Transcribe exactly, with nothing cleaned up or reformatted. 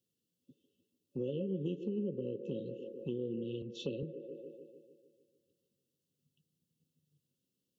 What have you thought about that? The old man said.